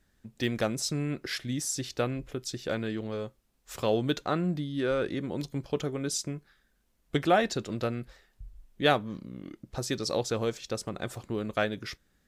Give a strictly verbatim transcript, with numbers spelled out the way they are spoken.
dem Ganzen schließt sich dann plötzlich eine junge Frau mit an, die äh, eben unseren Protagonisten begleitet. Und dann, ja, passiert das auch sehr häufig, dass man einfach nur in reine Gespräche